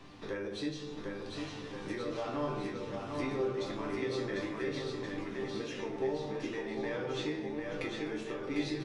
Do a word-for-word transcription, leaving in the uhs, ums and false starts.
Εκπαίδευσης, διοργανώνει δύο επιστημονικές ημερίδες με σκοπό την ενημέρωση και την ευαισθητοποίηση